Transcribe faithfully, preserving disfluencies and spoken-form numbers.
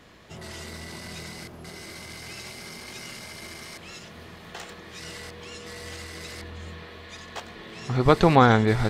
Chyba tu mają wjechać.